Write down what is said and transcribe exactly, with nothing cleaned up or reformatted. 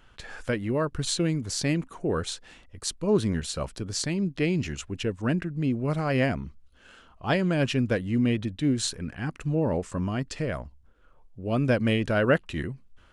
that you are pursuing the same course, exposing yourself to the same dangers which have rendered me what I am, I imagine that you may deduce an apt moral from my tale, one that may direct you,